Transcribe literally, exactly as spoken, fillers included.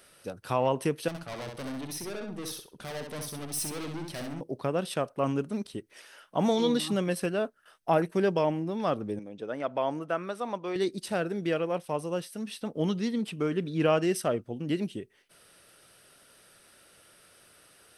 Yani kahvaltı yapacağım. Kahvaltıdan önce bir sigara, bir de s- kahvaltıdan sonra bir sigara diye kendimi o kadar şartlandırdım ki. Ama onun Eyvah. dışında mesela alkole bağımlılığım vardı benim önceden. Ya bağımlı denmez ama böyle içerdim, bir aralar fazlalaştırmıştım. Onu dedim ki böyle bir iradeye sahip oldum. Dedim ki